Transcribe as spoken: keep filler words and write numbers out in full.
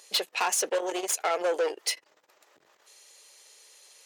of possibilities on the lute.